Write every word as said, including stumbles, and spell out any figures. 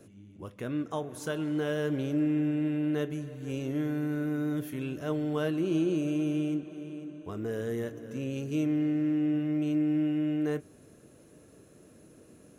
وكم أرسلنا من نبي في الأولين وما يأتيهم من نبي